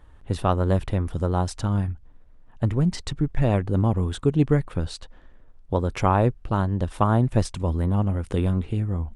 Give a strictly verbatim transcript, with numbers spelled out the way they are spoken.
His father left him for the last time, and went to prepare the morrow's goodly breakfast, while the tribe planned a fine festival in honour of the young hero.